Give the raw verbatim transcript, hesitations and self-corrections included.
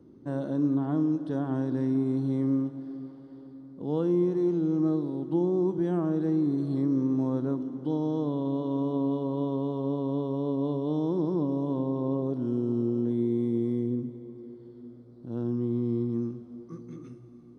أنعمت عليهم غير المغضوب عليهم ولا الضالين. آمين.